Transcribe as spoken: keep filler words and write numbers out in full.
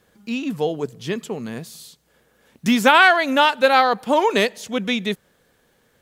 evil with gentleness, desiring not that our opponents would be defeated,